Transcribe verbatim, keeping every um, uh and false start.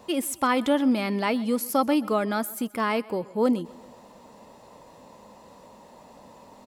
स्पाइडरम्यानलाई यो सबै गर्न सिकाएको हो नि।